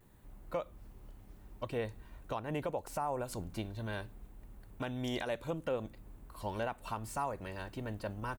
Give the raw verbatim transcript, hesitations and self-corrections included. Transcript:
ก็โอเคก่อนหน้านี้ก็บอกเศร้าแล้วสมจริงใช่ไหมมันมีอะไรเพิ่มเติมของระดับความเศร้าอีกไหมฮะที่มันจะมาก